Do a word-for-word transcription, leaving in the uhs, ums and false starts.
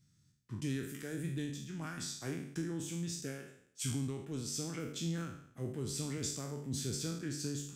porque ia ficar evidente demais. Aí criou-se um mistério. Segundo a oposição, já tinha, a oposição já estava com sessenta e seis por